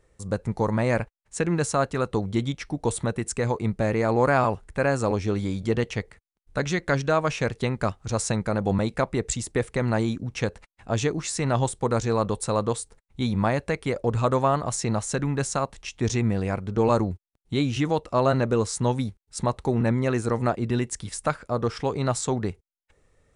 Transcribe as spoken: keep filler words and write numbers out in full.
Bettencourt Meyers, sedmdesátiletou dědičku kosmetického impéria L'Oréal, které založil její dědeček. Takže každá vaše rtěnka, řasenka nebo make-up je příspěvkem na její účet a že už si nahospodařila docela dost. Její majetek je odhadován asi na sedmdesát čtyři miliard dolarů. Její život ale nebyl snový, s matkou neměli zrovna idylický vztah a došlo i na soudy.